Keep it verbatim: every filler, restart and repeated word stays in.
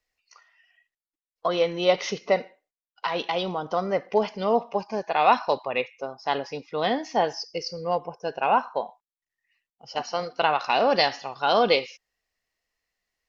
Hoy en día existen, hay, hay un montón de pues- nuevos puestos de trabajo por esto. O sea, los influencers es un nuevo puesto de trabajo. O sea, son trabajadoras, trabajadores.